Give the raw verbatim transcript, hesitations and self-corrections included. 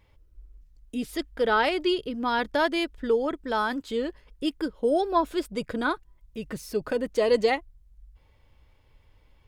इस कराए दी इमारता दे फ्लोर प्लान च इक होम आफिस दिक्खना इक सुखद चरज ऐ।